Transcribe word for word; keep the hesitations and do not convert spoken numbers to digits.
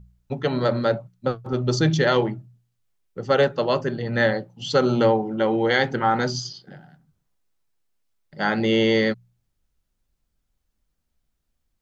ممكن ما, ما, ما تتبسطش قوي بفرق الطبقات اللي هناك، خصوصا لو لو وقعت مع ناس يعني.